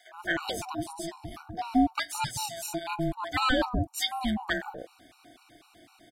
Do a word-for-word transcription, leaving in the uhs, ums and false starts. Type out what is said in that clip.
在非常之前，但是其实我到今年吧，